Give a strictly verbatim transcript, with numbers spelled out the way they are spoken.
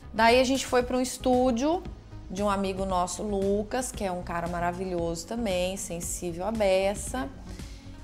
Daí a gente foi para um estúdio de um amigo nosso, Lucas, que é um cara maravilhoso também, sensível à beça.